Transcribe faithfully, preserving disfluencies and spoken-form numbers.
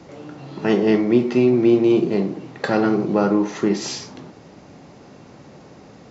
I Am meeting Minnie At Kallang Bahru First